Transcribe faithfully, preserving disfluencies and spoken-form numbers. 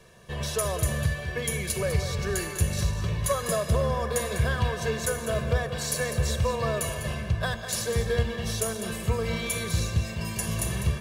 Some Beasley streets, from the boarding houses and the bedsits full of accidents and fleas.